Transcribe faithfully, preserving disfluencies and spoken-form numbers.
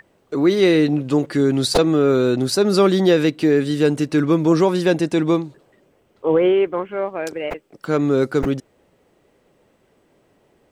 Oui, et donc euh, nous sommes euh, nous sommes en ligne avec euh, Viviane Tettelbaum. Bonjour Viviane Tettelbaum. Oui, bonjour euh, Blaise. Comme euh, comme le dit